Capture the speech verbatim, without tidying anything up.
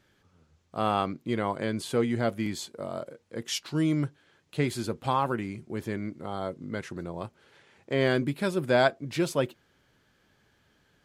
Um, you know, and so you have these uh, extreme cases of poverty within uh, Metro Manila. And because of that, just like